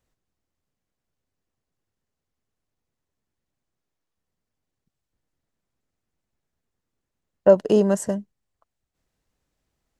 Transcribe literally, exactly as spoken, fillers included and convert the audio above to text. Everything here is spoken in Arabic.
طب ايه مثلا؟